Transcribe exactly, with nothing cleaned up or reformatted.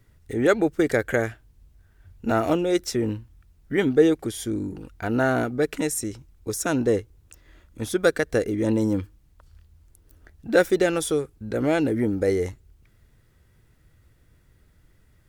Ewia bopue kakra. Na ɔno ekyir no, wim bɛyɛ kusuu anaa bɛkɛse osande nsu bɛkata ewia n'enyim. Dafida no so dɛmara na wim bɛyɛ.